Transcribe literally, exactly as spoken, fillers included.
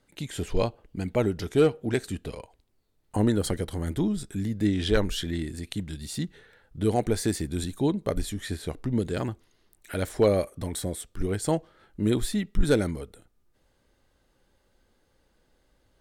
qui que ce soit, même pas le Joker ou Lex Luthor. En dix-neuf cent quatre-vingt-douze, l'idée germe chez les équipes de D C de remplacer ces deux icônes par des successeurs plus modernes, à la fois dans le sens plus récent, mais aussi plus à la mode.